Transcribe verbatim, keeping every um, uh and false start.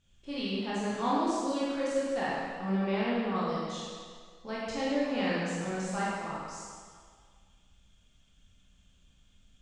Pity has an almost ludicrous effect on a man of knowledge, like tender hands on a cyclops.